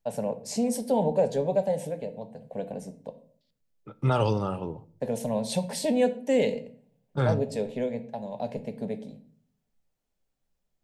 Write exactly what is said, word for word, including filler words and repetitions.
あ、その、新卒も僕はジョブ型にすべきだと思ってるの、これからずっと。なるほど、なるほど。だからその職種によって間うん。口を広げ、あの、開けていくべき。